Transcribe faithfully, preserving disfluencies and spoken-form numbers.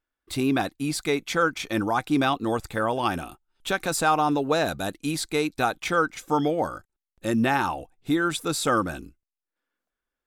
Team at Eastgate Church in Rocky Mount, North Carolina. Check us out on the web at eastgate dot church for more. And now, here's the sermon.